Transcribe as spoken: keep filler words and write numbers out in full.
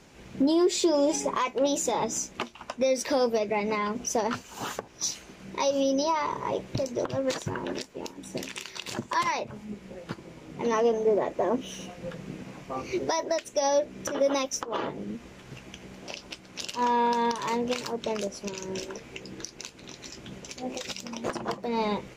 New shoes at recess. There's COVID right now, so I mean, yeah, I could deliver some if you want some. Alright. I'm not gonna do that though. But let's go to the next one. Uh, I'm gonna open this one. Let's open it.